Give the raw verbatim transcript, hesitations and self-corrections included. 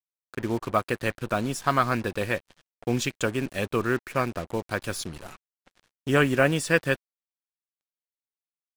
그리고 그 밖에 대표단이 사망한 데 대해 공식적인 애도를 표한다고 밝혔습니다. 이어 이란이 새 대